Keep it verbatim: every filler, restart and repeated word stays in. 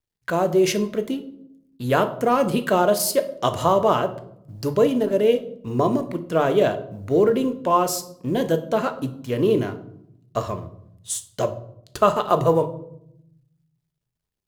का देशं प्रति यात्राधिकारस्य अभावात् दुबैनगरे मम पुत्राय बोर्डिङ्ग् पास् न दत्तः इत्यनेन अहं स्तब्धः अभवम्।